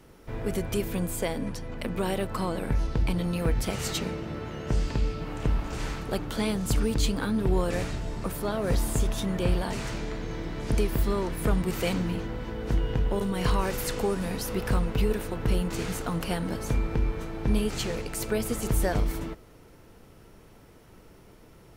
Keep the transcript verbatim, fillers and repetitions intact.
with a different scent, a brighter color, and a newer texture. Like plants reaching underwater or flowers seeking daylight, they flow from within me. All my heart's corners become beautiful paintings on canvas. Nature expresses itself